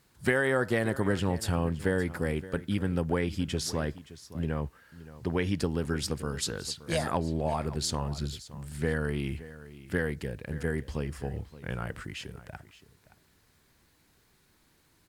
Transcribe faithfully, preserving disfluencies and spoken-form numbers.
Very organic, original tone, very great. But even the way he just like, you know, the way he delivers the verses, yeah. and a lot of the songs is very, very good and very playful, and I appreciate that.